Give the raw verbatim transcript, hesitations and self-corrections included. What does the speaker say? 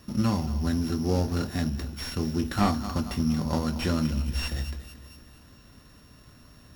know when the war will end, so we can't continue our journey, he said.